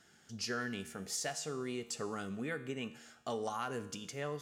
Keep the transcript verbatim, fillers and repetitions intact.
journey from Caesarea to Rome, we are getting a lot of details